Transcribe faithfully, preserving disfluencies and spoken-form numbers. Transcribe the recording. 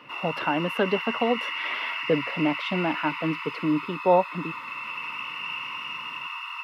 whole time is so difficult. The connection that happens between people can be